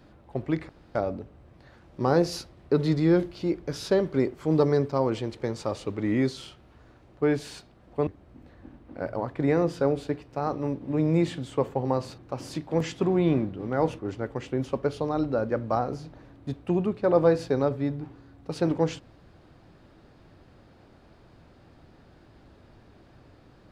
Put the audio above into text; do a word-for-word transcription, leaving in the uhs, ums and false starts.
complicado. Mas eu diria que é sempre fundamental a gente pensar sobre isso, pois quando uma criança é um ser que está no, no início de sua formação, está se construindo, né, aos poucos, né, construindo sua personalidade. A base de tudo que ela vai ser na vida está sendo construída.